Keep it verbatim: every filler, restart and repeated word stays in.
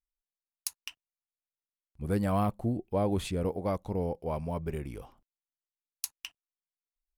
Mũthenya waku wa gũciarwo ũgakorwo wa mwambĩrĩrio.